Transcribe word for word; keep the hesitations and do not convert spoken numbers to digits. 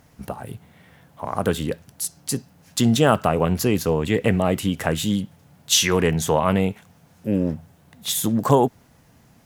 台，吼啊，就是这真正台湾制造这 M I T 开始小连续安尼有思考